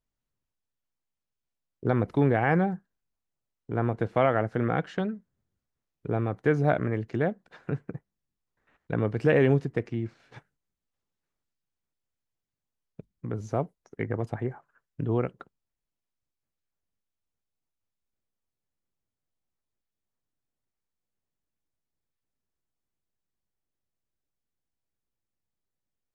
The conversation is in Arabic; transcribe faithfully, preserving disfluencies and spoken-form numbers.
لما تكون جعانة، لما بتتفرج على فيلم أكشن، لما بتزهق من الكلاب، لما بتلاقي ريموت التكييف. بالظبط، إجابة صحيحة. دورك.